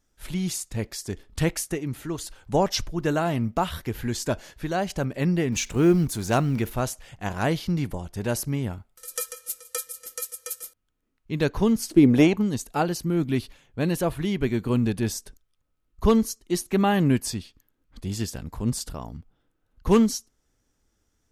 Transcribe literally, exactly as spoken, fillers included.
Fließtexte, Texte im Fluss, Wortsprudeleien, Bachgeflüster, vielleicht am Ende in Strömen zusammengefasst, erreichen die Worte das Meer. In der Kunst wie im Leben ist alles möglich, wenn es auf Liebe gegründet ist. Kunst ist gemeinnützig. Dies ist ein Kunsttraum. Kunst